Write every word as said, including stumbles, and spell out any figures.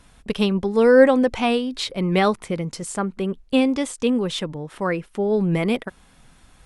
became blurred on the page and melted into something indistinguishable for a full minute or